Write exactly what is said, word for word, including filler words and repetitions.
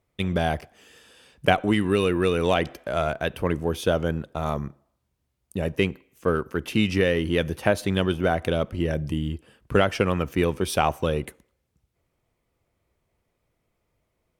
back that we really, really liked uh, at twenty-four seven. Um, yeah, I think for, for T J, he had the testing numbers to back it up. He had the production on the field for Southlake.